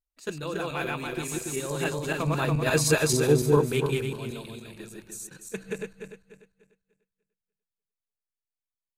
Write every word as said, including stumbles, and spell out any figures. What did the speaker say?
To know that my math skill has become my best tool for making money on physics.